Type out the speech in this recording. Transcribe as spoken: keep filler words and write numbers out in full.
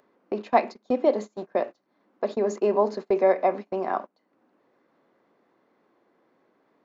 They tried to keep it a secret, but he was able to figure everything out.